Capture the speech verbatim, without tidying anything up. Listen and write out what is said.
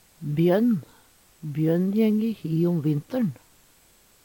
Bjørn, bjørngjeng i hi om vinteren.